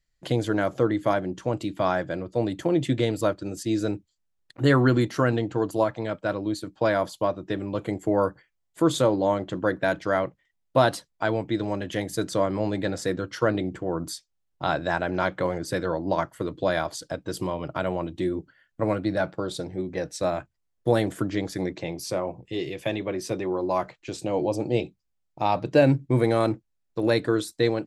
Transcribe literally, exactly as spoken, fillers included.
Kings are now thirty-five and twenty-five, and with only twenty-two games left in the season, they're really trending towards locking up that elusive playoff spot that they've been looking for for so long to break that drought. But I won't be the one to jinx it, so I'm only going to say they're trending towards uh, that. I'm not going to say they're a lock for the playoffs at this moment. I don't want to do, I don't want to be that person who gets uh, blamed for jinxing the Kings. So if anybody said they were a lock, just know it wasn't me. Uh, but then moving on, the Lakers, they went